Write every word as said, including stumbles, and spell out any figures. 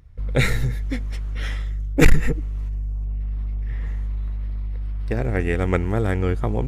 Chết rồi, vậy là mình mới là người không ổn